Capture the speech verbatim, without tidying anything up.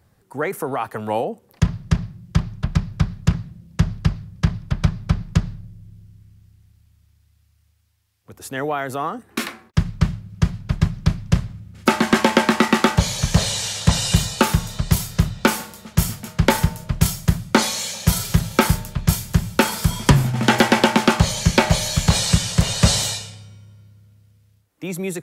Great for rock and roll. With the snare wires on. These music